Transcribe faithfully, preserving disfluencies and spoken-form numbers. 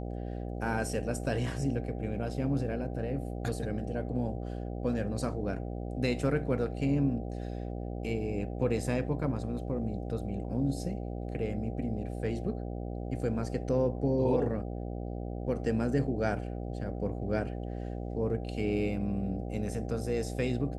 a hacer las tareas y lo que primero hacíamos era la tarea y posteriormente era como ponernos a jugar. De hecho, recuerdo que mm, eh, por esa época, más o menos por mi dos mil once, creé mi primer Facebook y fue más que todo por, Oh, por temas de jugar, o sea, por jugar, porque mm, en ese entonces Facebook